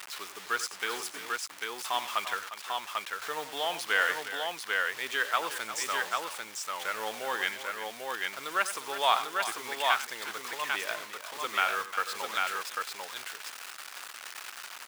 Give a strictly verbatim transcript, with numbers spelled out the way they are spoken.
With the Brisk Bills, Brisk Bills, Tom Hunter, Tom Hunter, Colonel Blomsberry, Colonel Blomsberry, Major Elephantstone, Major Elephantstone, General Morgan, General Morgan, and the rest of the lot, and the rest of the casting of the Columbia, was a matter of personal, matter of personal interest.